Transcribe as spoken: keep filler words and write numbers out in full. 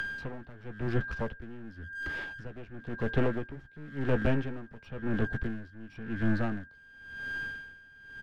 sobą także dużych kwot pieniędzy. Zabierzmy tylko tyle gotówki, ile będzie nam potrzebne do kupienia zniczy i wiązanek.